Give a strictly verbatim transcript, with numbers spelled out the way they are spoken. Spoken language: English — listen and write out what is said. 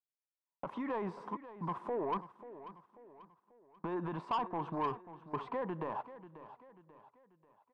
A few days before, the, the disciples were, were scared to death.